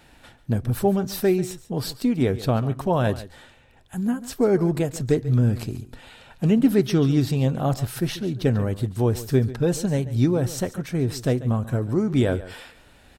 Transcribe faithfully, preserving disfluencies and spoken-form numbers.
No performance fees or studio time required. And that's where it all gets a bit murky. An individual using an artificially generated voice to impersonate U S Secretary of State Marco Rubio